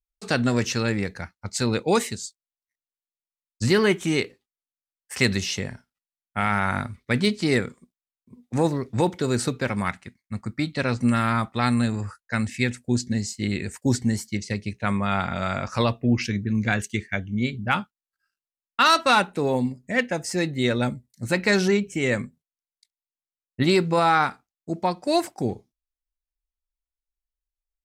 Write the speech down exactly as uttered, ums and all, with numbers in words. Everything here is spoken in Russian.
одного человека, а целый офис, сделайте следующее. Пойдите в оптовый супермаркет, накупите разноплановых конфет, вкусностей, вкусностей всяких там хлопушек, бенгальских огней, да? А потом это все дело закажите либо упаковку